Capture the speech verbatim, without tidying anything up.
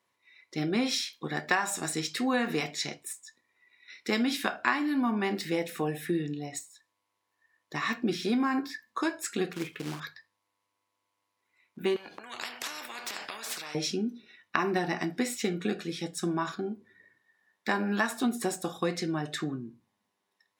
der mich oder das, was ich tue, wertschätzt, der mich für einen Moment wertvoll fühlen lässt. Da hat mich jemand kurz glücklich gemacht. Wenn nur ein paar Worte ausreichen, andere ein bisschen glücklicher zu machen, dann lasst uns das doch heute mal tun.